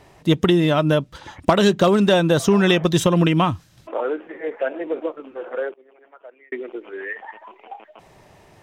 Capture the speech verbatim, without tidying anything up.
எப்படி அந்த படகு கவிழ்ந்த அந்த சூழ்நிலையை பற்றி சொல்ல முடியுமா? படகு தண்ணி கொஞ்சம் கொஞ்சமாக தண்ணி இருக்கின்றது.